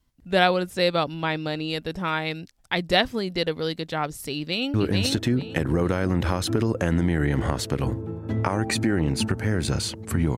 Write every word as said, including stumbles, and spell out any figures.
that I would say about my money at the time. I definitely did a really good job saving. Institute at Rhode Island Hospital and the Miriam Hospital. Our experience prepares us for yours.